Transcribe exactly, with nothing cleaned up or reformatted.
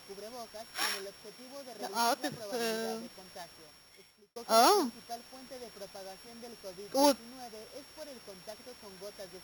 cubrebocas con el objetivo de reducir ah, la probabilidad de contagio. Explicó que ah. la principal fuente de propagación del COVID diecinueve es por el contacto con gotas de